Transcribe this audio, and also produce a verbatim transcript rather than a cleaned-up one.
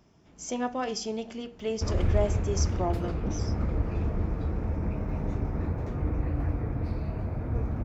Singapore is uniquely placed to address these problems